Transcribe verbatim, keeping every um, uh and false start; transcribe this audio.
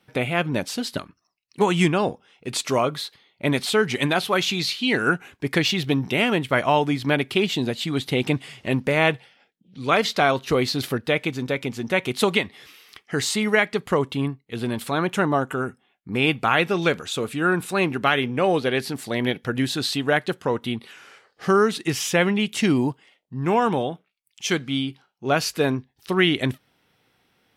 they have in that system? Well, you know, it's drugs and it's surgery. And that's why she's here, because she's been damaged by all these medications that she was taking and bad lifestyle choices for decades and decades and decades. So again, her C-reactive protein is an inflammatory marker made by the liver. So if you're inflamed, your body knows that it's inflamed and it produces C-reactive protein. Hers is seventy-two. Normal should be less than three. And